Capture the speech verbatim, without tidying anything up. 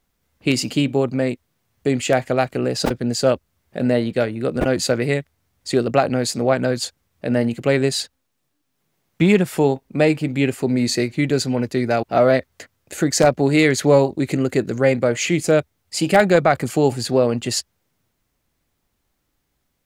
Here's your keyboard, mate. Boom shakalaka, let's open this up. And there you go. You got the notes over here. So you got the black notes and the white notes. And then you can play this. Beautiful, making beautiful music. Who doesn't want to do that? All right. For example, here as well, we can look at the rainbow shooter. So you can go back and forth as well and just